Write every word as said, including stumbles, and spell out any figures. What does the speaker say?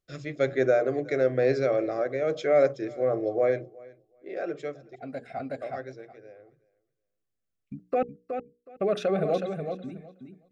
خفيفة كده، أنا ممكن أميّزها والّا حاجة، يقعد شوية على التليفون على الموبايل، يقلِّب شوية في التيك توك عندك حق، عندك أو حق. حاجة زي كده يعني. تعتبر شبه برضه في النقطة دي.